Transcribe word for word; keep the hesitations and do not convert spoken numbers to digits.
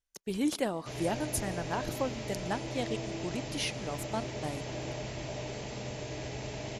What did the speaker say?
behielt er auch während seiner nachfolgenden langjährigen politischen Laufbahn bei.